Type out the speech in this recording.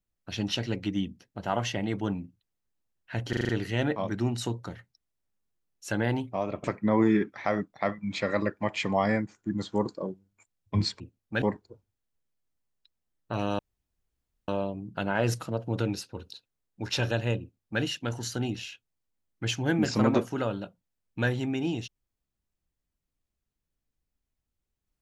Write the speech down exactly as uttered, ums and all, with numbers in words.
عشان شكلك جديد ما تعرفش يعني ايه بني. هات لي الغامق حاضر. بدون سكر. سامعني؟ حضرتك ناوي حابب حابب نشغل لك ماتش معين في بين سبورت او اون مال- سبورت؟ آه انا عايز قناة مودرن سبورت وتشغلها لي، ماليش، ما يخصنيش. مش مهم بس القناة مدى مقفولة ولا لا، ما يهمنيش.